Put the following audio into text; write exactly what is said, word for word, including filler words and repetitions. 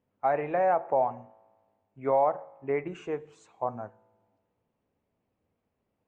I rely upon your ladyship's honour.